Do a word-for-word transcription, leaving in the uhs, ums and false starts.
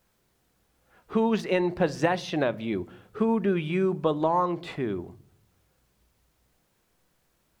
Who's in possession of you? Who do you belong to?